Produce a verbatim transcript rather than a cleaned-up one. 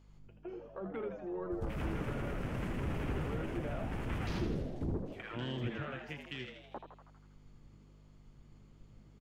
I could have sworn he was Where is he now? Oh, they're trying to kick you.